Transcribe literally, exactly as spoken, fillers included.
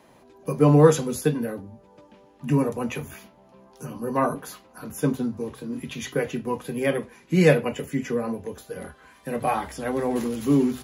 But Bill Morrison was sitting there doing a bunch of um, remarks on Simpsons books and Itchy Scratchy books, and he had a he had a bunch of Futurama books there in a box. And I went over to his booth